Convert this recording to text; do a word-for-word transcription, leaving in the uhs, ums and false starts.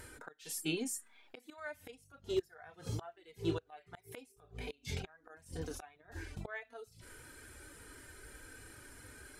purchase these. If you are a Facebook user, I would love it if you would like my Facebook page, Karen Burniston Designer, where I post